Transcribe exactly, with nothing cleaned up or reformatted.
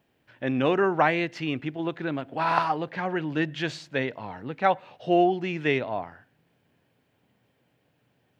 and notoriety, and people look at them like, wow, look how religious they are. Look how holy they are.